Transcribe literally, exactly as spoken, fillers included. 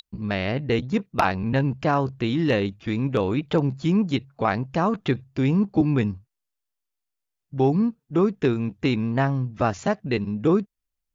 mẽ để giúp bạn nâng cao tỷ lệ chuyển đổi trong chiến dịch quảng cáo trực tuyến của mình. bốn. Đối tượng tiềm năng và xác định đối